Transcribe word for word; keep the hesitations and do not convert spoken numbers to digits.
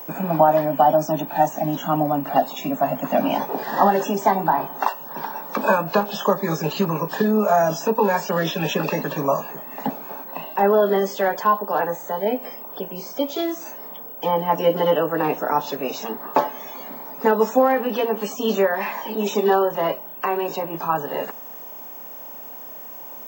From the water, your vitals are depressed. Any trauma when cut to treat it for hypothermia. I want a team standing by. Uh, Doctor Scorpio's in cubicle two. Uh, simple maceration. It shouldn't take her too long. I will administer a topical anesthetic, give you stitches, and have you admitted overnight for observation. Now, before I begin the procedure, you should know that I'm H I V positive.